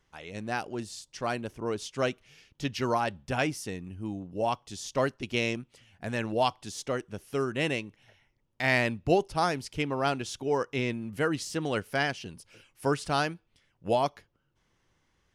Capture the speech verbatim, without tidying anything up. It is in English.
And that was trying to throw a strike to Jarrod Dyson, who walked to start the game and then walked to start the third inning. And both times came around to score in very similar fashions. First time, walk,